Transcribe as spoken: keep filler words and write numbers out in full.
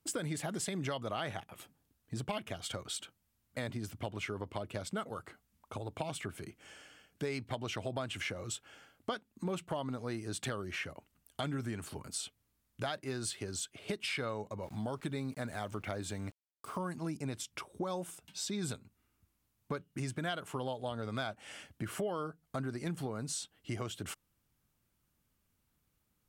Since then, he's had the same job that I have. He's a podcast host, and he's the publisher of a podcast network called Apostrophe. They publish a whole bunch of shows, but most prominently is Terry's show, Under the Influence. That is his hit show about marketing and advertising, currently in its twelfth season. But he's been at it for a lot longer than that. Before Under the Influence, he hosted